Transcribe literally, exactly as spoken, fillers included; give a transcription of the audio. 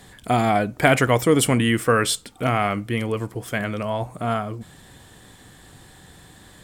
Uh, Patrick, I'll throw this one to you first, uh, being a Liverpool fan and all. Uh,